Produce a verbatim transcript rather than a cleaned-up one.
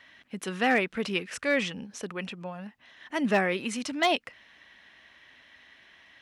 "It's a very pretty excursion," said Winterbourne, "and very easy to make."